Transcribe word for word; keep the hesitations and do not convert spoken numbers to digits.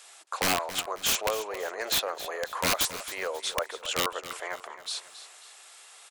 Clouds went slowly and insolently across the fields like observant phantoms.